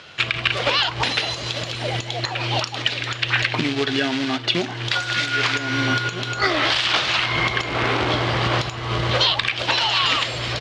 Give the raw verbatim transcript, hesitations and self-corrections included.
Quindi guardiamo un attimo, guardiamo un attimo.